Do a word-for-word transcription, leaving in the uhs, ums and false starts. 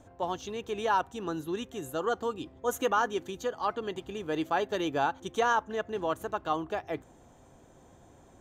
पहुंचने के लिए आपकी मंजूरी की जरूरत होगी। उसके बाद ये फीचर ऑटोमेटिकली वेरीफाई करेगा कि क्या आपने अपने व्हाट्सएप अकाउंट का